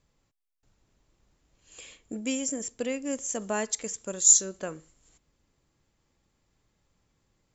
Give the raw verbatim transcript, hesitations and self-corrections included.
бизнес прыгает с собачкой с парашютом